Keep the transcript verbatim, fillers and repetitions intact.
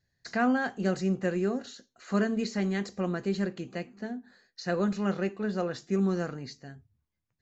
L'escala i els interiors foren dissenyats pel mateix arquitecte segons les regles de l'estil modernista.